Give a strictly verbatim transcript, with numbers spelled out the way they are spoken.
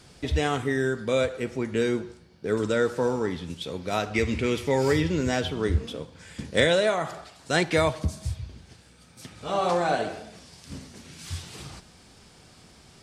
It's down here, but if we do, they were there for a reason. So God gave them to us for a reason, and that's the reason. So there they are. Thank y'all. All righty.